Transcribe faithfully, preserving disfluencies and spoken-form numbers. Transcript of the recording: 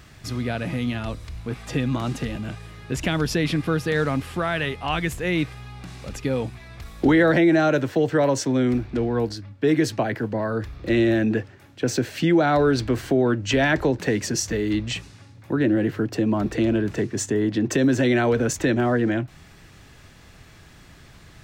So we got to hang out with Tim Montana. This conversation first aired on Friday, August eighth. Let's go. We are hanging out at the Full Throttle Saloon, the world's biggest biker bar. And just a few hours before Jackal takes a stage, we're getting ready for Tim Montana to take the stage. And Tim is hanging out with us. Tim, how are you, man?